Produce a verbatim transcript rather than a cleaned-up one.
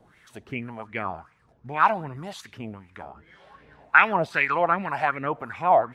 It's the kingdom of God. Boy, I don't want to miss the kingdom of God. I want to say, Lord, I want to have an open heart.